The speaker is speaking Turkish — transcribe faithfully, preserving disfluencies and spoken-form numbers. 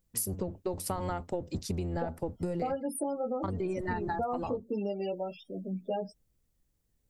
Bizim doksanlar pop, iki binler pop böyle Hande Yener'ler falan. Daha çok dinlemeye başladım. Gerçekten.